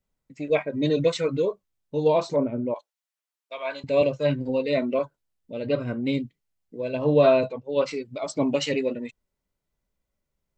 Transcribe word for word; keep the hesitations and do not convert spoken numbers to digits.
في واحد من البشر دول هو اصلا عملاق. طبعا انت ولا فاهم هو ليه عملاق، ولا جابها منين، ولا هو طب هو شيء اصلا بشري ولا مش.